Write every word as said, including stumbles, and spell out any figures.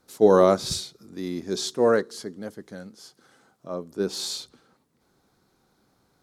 for us the historic significance of this